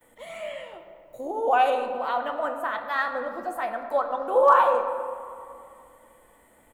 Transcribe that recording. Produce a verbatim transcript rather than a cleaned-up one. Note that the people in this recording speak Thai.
คุยกูเอาน้ำมนต์สาดหน้ามึงแล้วกูจะใส่น้ำกรดลงด้วย